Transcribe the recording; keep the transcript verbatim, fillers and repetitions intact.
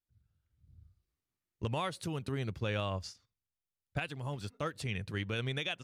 Lamar's two and three in the playoffs. Patrick Mahomes is thirteen and three, but I mean they got the